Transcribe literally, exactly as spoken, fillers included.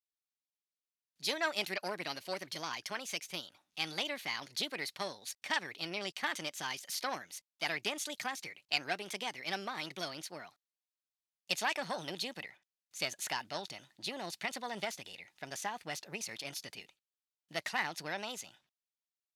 Juno entered orbit on the fourth of July twenty sixteen, and later found Jupiter's poles covered in nearly continent-sized storms that are densely clustered and rubbing together in a mind-blowing swirl. It's like a whole new Jupiter, says Scott Bolton, Juno's principal investigator from the Southwest Research Institute. The clouds were amazing.